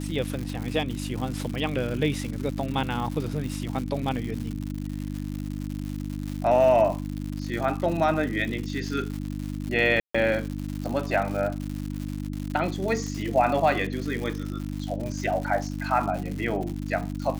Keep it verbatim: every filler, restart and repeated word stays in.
记得分享一下你喜欢什么样的类型的这个动漫啊，或者是你喜欢动漫的原因。哦，喜欢动漫的原因其实也怎么讲呢？当初会喜欢的话，也就是因为只是从小开始看了，也没有讲特